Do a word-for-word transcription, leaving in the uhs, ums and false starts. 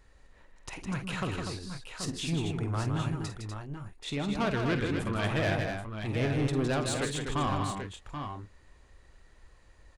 Take my colours, since you will be my knight. She untied a ribbon from her hair and gave it into his outstretched palm.